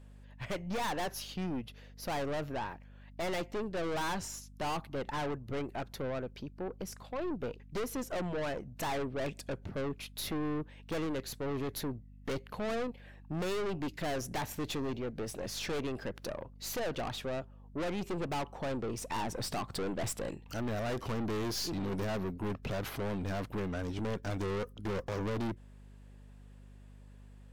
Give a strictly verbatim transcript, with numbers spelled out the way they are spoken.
And yeah, that's huge. So I love that. And I think the last stock that I would bring up to a lot of people is Coinbase. This is a more direct approach to getting exposure to Bitcoin, mainly because that's literally your business, trading crypto. So Joshua, what do you think about Coinbase as a stock to invest in? I mean, I like Coinbase. Mm-hmm. You know, they have a great platform, they have great management, and they're they're already